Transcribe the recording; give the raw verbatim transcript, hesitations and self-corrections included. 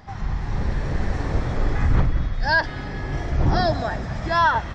Uh, oh my God.